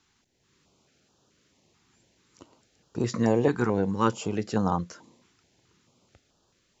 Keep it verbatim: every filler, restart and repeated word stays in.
песня аллегровой младший лейтенант